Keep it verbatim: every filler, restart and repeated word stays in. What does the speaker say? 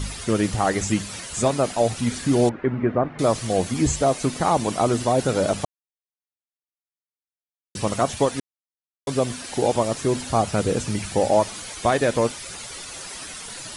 nur den Tagessieg, sondern auch die Führung im Gesamtklassement. Wie es dazu kam und alles weitere erfahren von Radsport, unserem Kooperationspartner, der ist nämlich vor Ort bei der Deutschen